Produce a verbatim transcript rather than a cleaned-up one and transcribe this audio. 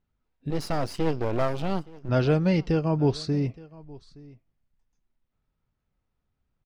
L'essentiel de l'argent n'a jamais été remboursé.